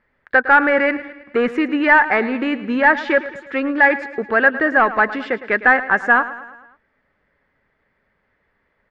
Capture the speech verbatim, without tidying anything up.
ताका मेरेन देसी दिया एलईडी दिया शेप स्ट्रिंग लायट्स उपलब्ध जावपाची शक्यताय आसा?